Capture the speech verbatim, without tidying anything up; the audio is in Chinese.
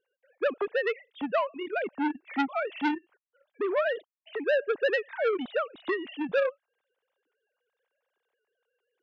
让不森林知道你来自区块市。另外，现在不森林还有一项显示的。